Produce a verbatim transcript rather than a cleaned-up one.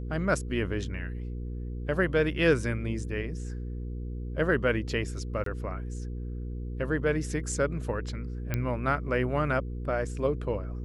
I must be a visionary. Everybody is in these days. Everybody chases butterflies. Everybody seeks sudden fortune, and will not lay one up by slow toil.